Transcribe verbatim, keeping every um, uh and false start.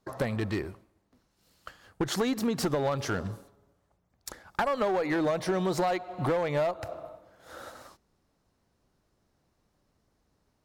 thing to do. Which leads me to the lunchroom. I don't know what your lunchroom was like growing up.